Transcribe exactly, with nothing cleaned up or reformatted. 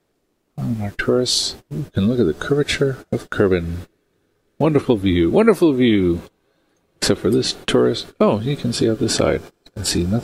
On our torus, we can look at the curvature of Kerbin. Wonderful view, wonderful view! Except for this torus. Oh, you can see out this side. You can see nothing.